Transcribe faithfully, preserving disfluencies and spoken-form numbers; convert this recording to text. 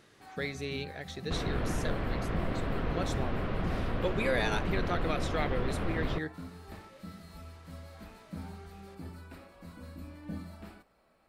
crazy. Actually, this year is seven weeks long, so we're much longer. But we are not here to talk about strawberries. We are here